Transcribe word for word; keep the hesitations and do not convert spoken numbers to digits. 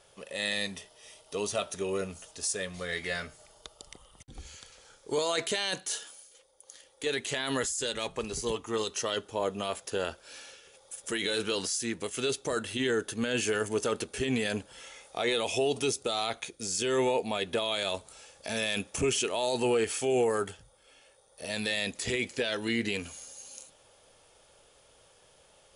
and those have to go in the same way again. Well, I can't get a camera set up on this little Gorilla tripod enough to for you guys to be able to see, but for this part here to measure without the pinion, I gotta hold this back, zero out my dial, and then push it all the way forward and then take that reading.